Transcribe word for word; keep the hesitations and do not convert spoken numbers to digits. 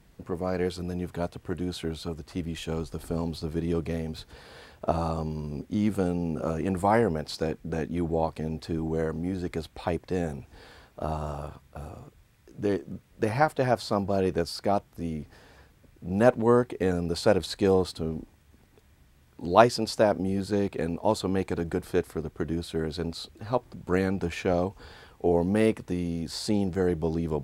providers, and then you've got the producers of the T V shows, the films, the video games, um, even uh, environments that, that you walk into where music is piped in. Uh, uh, they, they have to have somebody that's got the network and the set of skills to license that music and also make it a good fit for the producers and help brand the show or make the scene very believable.